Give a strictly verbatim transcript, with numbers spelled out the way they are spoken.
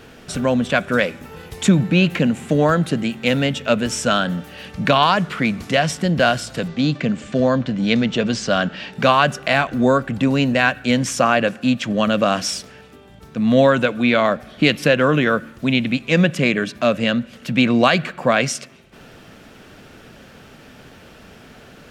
in Romans chapter eight. To be conformed to the image of his Son. God predestined us to be conformed to the image of his Son. God's at work doing that inside of each one of us. The more that we are, he had said earlier, we need to be imitators of him, to be like Christ.